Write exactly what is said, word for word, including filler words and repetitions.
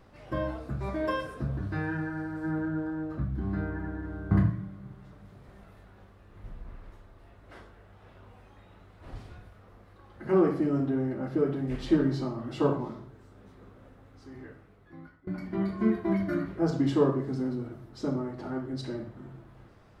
I kind of like feeling doing, I feel like doing a cheery song, a short one. See here. It has to be short because there's a semi-time constraint.